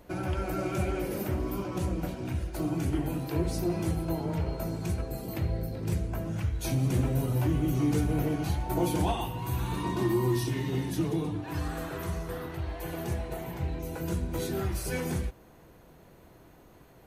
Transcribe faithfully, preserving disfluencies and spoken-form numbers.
我说话，我心中相信。